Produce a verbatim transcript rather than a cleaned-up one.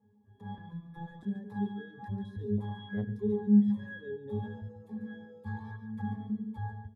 I tried to be a person, I didn't have enough.